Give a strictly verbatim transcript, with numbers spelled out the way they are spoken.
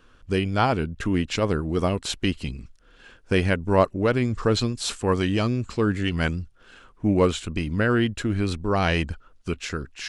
They nodded to each other without speaking. They had brought wedding presents for the young clergyman who was to be married to his bride, the church.